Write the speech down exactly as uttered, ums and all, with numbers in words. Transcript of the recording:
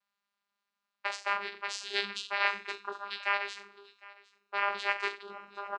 Estão pacientes para comunicar.